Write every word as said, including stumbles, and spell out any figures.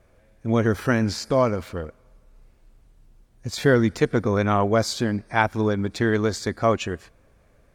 and what her friends thought of her. It's fairly typical in our Western, affluent, materialistic culture